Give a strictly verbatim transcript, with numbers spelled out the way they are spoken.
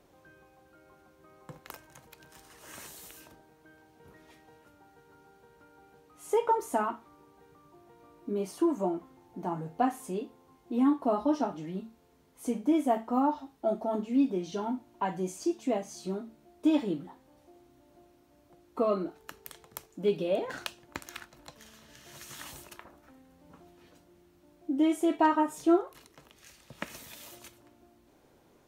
C'est comme ça. Mais souvent, dans le passé et encore aujourd'hui, ces désaccords ont conduit des gens à des situations terribles, comme des guerres, des séparations,